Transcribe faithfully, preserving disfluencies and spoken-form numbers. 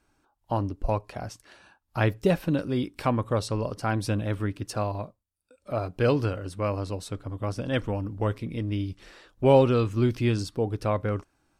on the podcast. I've definitely come across a lot of times, and every guitar uh, builder as well has also come across it, and everyone working in the world of luthiers and sport guitar build,